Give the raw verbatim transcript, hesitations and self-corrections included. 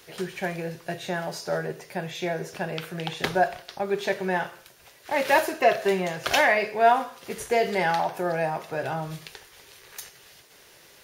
He was trying to get a, a channel started to kind of share this kind of information, but I'll go check them out. All right, that's what that thing is. All right, well, it's dead now. I'll throw it out, but um,